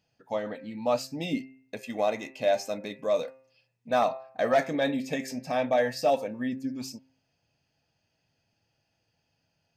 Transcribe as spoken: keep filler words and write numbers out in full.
requirement you must meet if you want to get cast on Big Brother. Now, I recommend you take some time by yourself and read through this